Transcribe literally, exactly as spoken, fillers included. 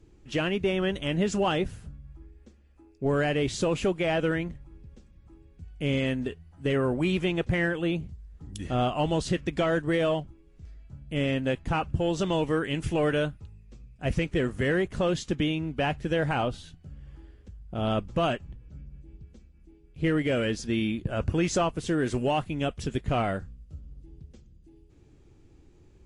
Johnny Damon and his wife were at a social gathering, and they were weaving, apparently, yeah. uh, almost hit the guardrail, and a cop pulls them over in Florida. I think they're very close to being back to their house, uh, but here we go. As the uh, police officer is walking up to the car,